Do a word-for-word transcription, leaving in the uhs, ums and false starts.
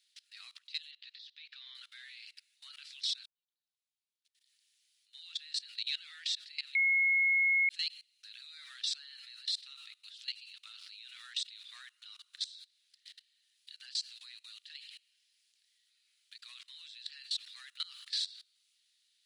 the opportunity to speak on a very wonderful subject. Moses in the University of I think that whoever assigned me this topic was thinking about the University of Hard Knocks. And that's the way we'll take it. Because Moses had some hard knocks.